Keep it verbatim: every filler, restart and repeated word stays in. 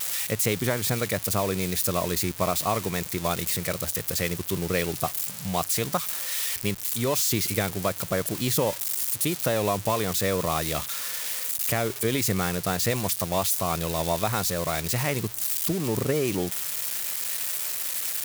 Että se ei pysähdy sen takia, että Sauli Niinistöllä olisi paras argumentti, vaan yksinkertaisesti, että se ei niinku tunnu reilulta matsilta. Niin jos siis ikään kuin vaikkapa joku iso twiittaja, jolla on paljon seuraajia, käy ölisemään jotain semmoista vastaan, jolla on vaan vähän seuraajia, niin sehän ei niinku tunnu reilulta.